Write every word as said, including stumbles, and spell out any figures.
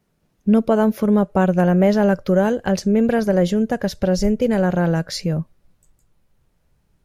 No poden formar part de la mesa electoral els membres de la Junta que es presentin a la reelecció.